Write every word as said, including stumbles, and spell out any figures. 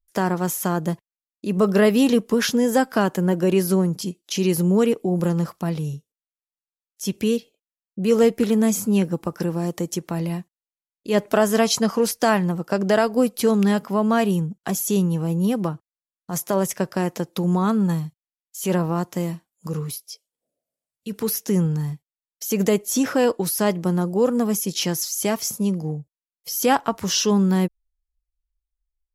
старого сада и багровели пышные закаты на горизонте через море убранных полей. Теперь белая пелена снега покрывает эти поля, и от прозрачно-хрустального, как дорогой темный аквамарин осеннего неба, осталась какая-то туманная, сероватая грусть. И пустынная, всегда тихая усадьба Нагорного сейчас вся в снегу, вся опушенная